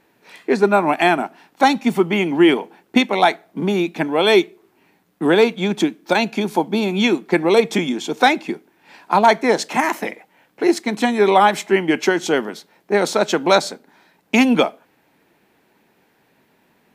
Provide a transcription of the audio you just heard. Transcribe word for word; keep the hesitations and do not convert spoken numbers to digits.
Here's another one, Anna. Thank you for being real. People like me can relate, relate you to, thank you for being you, can relate to you. So thank you. I like this. Kathy, please continue to live stream your church service. They are such a blessing. Inga,